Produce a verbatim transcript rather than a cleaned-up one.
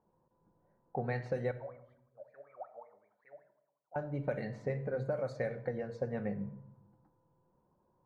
Comença llavors la seva labor en diferents centres de recerca i ensenyament.